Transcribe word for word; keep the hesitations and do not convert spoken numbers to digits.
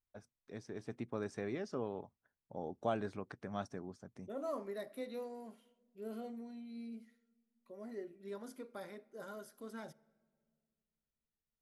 es- ese, ese tipo de series o, o cuál es lo que te más te gusta a ti? No, no, mira que yo, yo soy muy, ¿cómo se dice? Digamos que para esas cosas